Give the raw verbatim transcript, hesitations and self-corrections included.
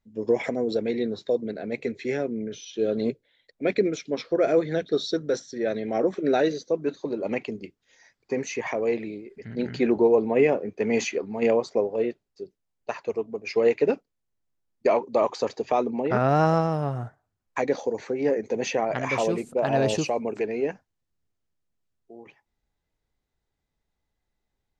بنروح انا وزمايلي نصطاد من اماكن فيها مش يعني اماكن مش مشهوره قوي هناك للصيد، بس يعني معروف ان اللي عايز يصطاد بيدخل الاماكن دي. تمشي حوالي اتنين م- كيلو جوه الميه، انت ماشي الميه واصله لغايه تحت الركبه بشويه كده. دي أق- ده اقصى ارتفاع للميه. اه. حاجه خرافيه، انت ماشي ع- انا حواليك بشوف انا بقى بشوف شعاب مرجانيه. قول.